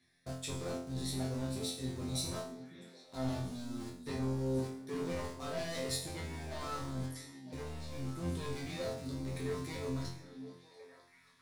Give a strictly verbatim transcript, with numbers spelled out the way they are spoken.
Chopra, no sé si la conoces, es buenísima. Um, pero, pero bueno, ahora estoy en, una, en un punto de mi vida donde creo que lo más